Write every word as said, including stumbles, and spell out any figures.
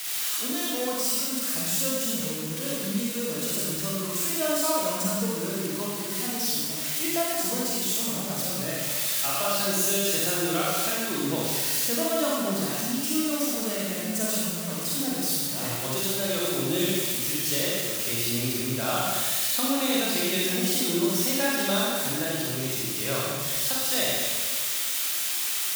오늘 뭐 지금 가르쳐주신 내용들은 의미를 먼저 인터뷰로 풀면서 영상도 보여드릴 것들을 하겠습니다. 일단은 두 번째 이슈로 넘어가죠. 네. 아빠 찬스 재산 누락 탈구 의혹. 제가 먼저 한번 보자. 이규영 후보자에 대한 인사청문회는 엄청나겠습니다. 네, 어제 첫날이었고 오늘 이틀째 이렇게 진행이 됩니다. 청문회에서 제기되는 핵심 의혹 세 가지만 간단히 정리해 드릴게요. 첫째,